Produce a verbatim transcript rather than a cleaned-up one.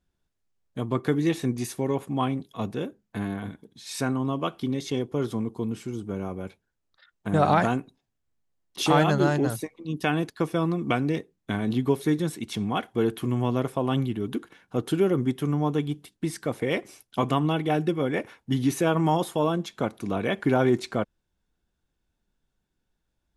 Ya bakabilirsin, This War of Mine adı. Ee, sen ona bak, yine şey yaparız, onu konuşuruz beraber. Ee, Ya a- ben şey aynen abi, o aynen. senin internet kafe anın bende e, League of Legends için var. Böyle turnuvalara falan giriyorduk. Hatırlıyorum, bir turnuvada gittik biz kafeye. Adamlar geldi, böyle bilgisayar mouse falan çıkarttılar ya. Klavye çıkarttılar.